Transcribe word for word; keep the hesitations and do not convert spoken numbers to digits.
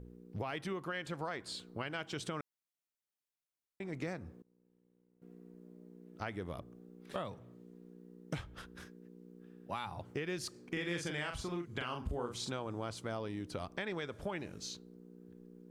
Why do a grant of rights? Why not just own it again? I give up. Bro. Wow. It is it is an absolute downpour of snow in West Valley, Utah. Anyway, the point is,